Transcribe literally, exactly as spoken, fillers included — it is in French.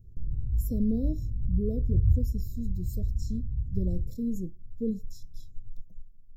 Sa mort bloque le processus de sortie de la crise politique.